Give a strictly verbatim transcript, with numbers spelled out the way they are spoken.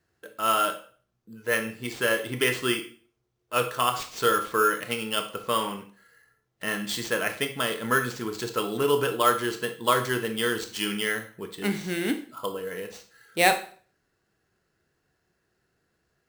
uh, then he said he basically accosts her for hanging up the phone, and she said, "I think my emergency was just a little bit larger than larger than yours, Junior," which is mm-hmm. hilarious. Yep.